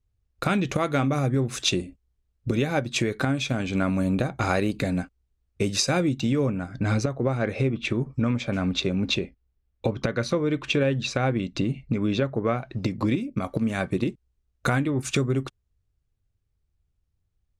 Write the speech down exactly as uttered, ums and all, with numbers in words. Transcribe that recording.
Kandi twagamba aha by'obufuki buri aha bicweka nshanju na mwenda ahari igana. Egi sabiiti yoona nihaza kuba hariho ebicu n'omushana mukye mukye. Obutagasi oburi kukiraho egi sabiiti nibwija kuba diguri makumi abiri kandi obufuki oburi